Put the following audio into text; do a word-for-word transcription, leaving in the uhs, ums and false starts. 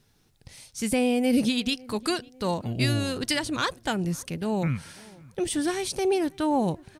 自然エネルギー立国という打ち出しもあったんですけど、うん、でも取材してみると